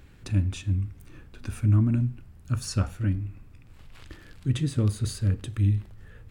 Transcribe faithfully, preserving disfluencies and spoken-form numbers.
attention to the phenomenon of suffering, which is also said to be